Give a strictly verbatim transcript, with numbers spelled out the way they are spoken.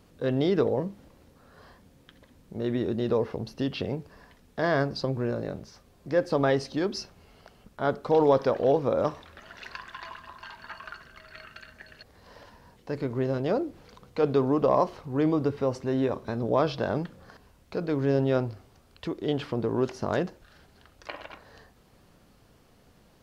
a needle, maybe a needle from stitching, and some green onions. Get some ice cubes, add cold water over, take a green onion, cut the root off, remove the first layer and wash them. Cut the green onion two inches from the root side.